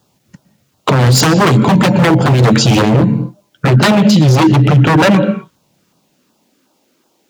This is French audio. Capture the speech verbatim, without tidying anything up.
Quand le cerveau est complètement privé d'oxygène, le terme utilisé est plutôt l'allocation.